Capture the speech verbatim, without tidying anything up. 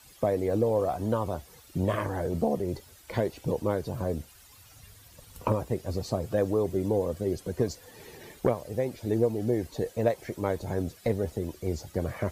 Bailey Allura, another narrow-bodied coach-built motorhome. And I think, as I say, there will be more of these because, well, eventually when we move to electric motorhomes, everything is going to have